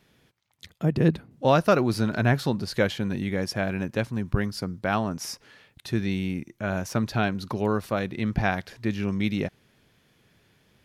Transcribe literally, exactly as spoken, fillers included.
I did. Well, I thought it was an, an excellent discussion that you guys had, and it definitely brings some balance to the uh, sometimes glorified impact digital media.